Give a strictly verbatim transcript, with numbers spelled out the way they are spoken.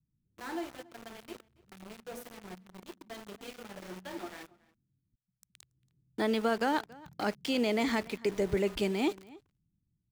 ನಾನು ಇವತ್ತು ಮನೆಯಲ್ಲಿ ನೀರು ದೋಸೆ ಮಾಡ್ತಿದ್ದೀನಿ. ಬನ್ನಿ ಹೇಗೆ ಮಾಡೋದು ಅಂತ ನೋಡೋಣ. ನಾನಿವಾಗ ಅಕ್ಕಿ ನೆನೆ ಹಾಕಿಟ್ಟಿದ್ದೆ ಬೆಳಗ್ಗೆನೆ.